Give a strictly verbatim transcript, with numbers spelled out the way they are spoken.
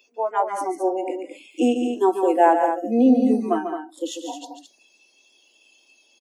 para a audição pública e não foi dada nenhuma resposta.